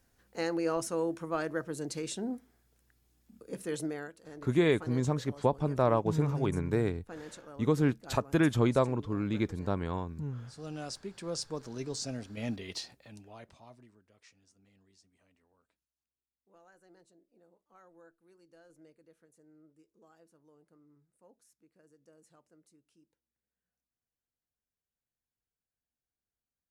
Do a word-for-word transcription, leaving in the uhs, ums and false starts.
And we also provide representation. 그게 국민 상식에 부합한다라고 생각하고 있는데 이것을 잣대를 저희 당으로 돌리게 된다면 음.